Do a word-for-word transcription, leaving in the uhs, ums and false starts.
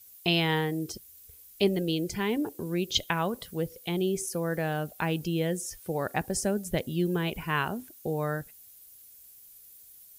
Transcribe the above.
And in the meantime, reach out with any sort of ideas for episodes that you might have, or